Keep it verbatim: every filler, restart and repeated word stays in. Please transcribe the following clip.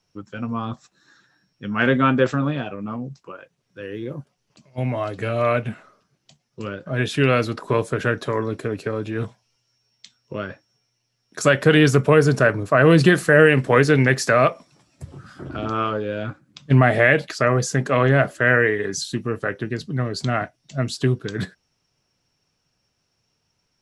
with Venomoth. It might have gone differently. I don't know, but there you go. Oh my god! What? I just realized with Qwilfish, I totally could have killed you. Why? Because I could have used the poison type move. I always get fairy and poison mixed up. Oh yeah. In my head, because I always think, oh yeah, fairy is super effective against. No, it's not. I'm stupid.